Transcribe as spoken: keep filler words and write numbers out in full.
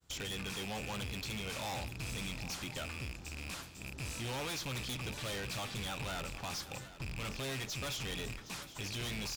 frustrated that they won't want to continue at all, then you can speak up. You always want to keep the player talking out loud if possible. When a player gets frustrated, is doing this